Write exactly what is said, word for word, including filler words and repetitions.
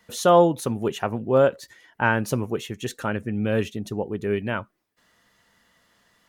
sold, some of which haven't worked, and some of which have just kind of been merged into what we're doing now.